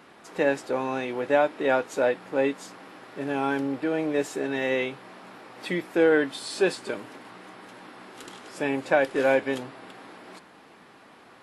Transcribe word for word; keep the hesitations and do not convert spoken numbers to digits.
test only without the outside plates, and I'm doing this in a two-thirds system, same type that I've been